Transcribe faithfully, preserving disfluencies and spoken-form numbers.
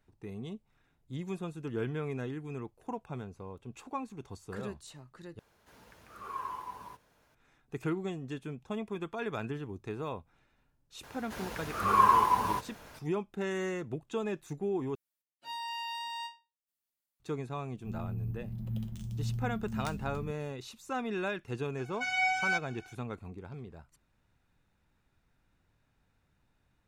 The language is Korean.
대행이 이 군 선수들 열 명이나 일 군으로 콜업하면서 좀 초강수를 뒀어요. 그렇죠. 그렇죠. 근데 결국엔 이제 좀 터닝포인트를 빨리 만들지 못해서 십팔 연패까지 갔는데 십구 연패 목전에 두고 요 적인 상황이 좀 나왔는데 이제 십팔 연패 당한 다음에 십삼 일 날 대전에서 하나가 이제 두산과 경기를 합니다.